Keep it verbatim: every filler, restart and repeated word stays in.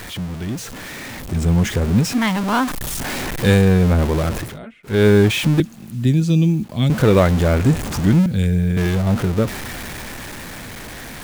Şimdi buradayız. Deniz Hanım hoş geldiniz. Merhaba. Ee, merhabalar tekrar. Ee, şimdi Deniz Hanım Ankara'dan geldi bugün. Ee, Ankara'da